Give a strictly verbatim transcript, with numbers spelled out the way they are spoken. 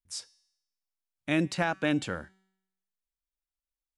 and tap Enter.